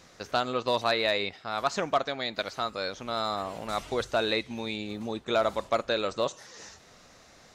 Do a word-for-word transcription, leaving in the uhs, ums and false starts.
Están los dos ahí, ahí. Uh, va a ser un partido muy interesante. Es una, una apuesta late muy, muy clara por parte de los dos.